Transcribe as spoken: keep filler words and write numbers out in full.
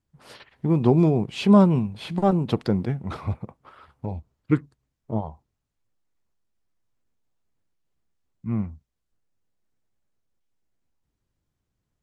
이건 너무 심한, 심한 접대인데? 어, 그렇- 어, 음.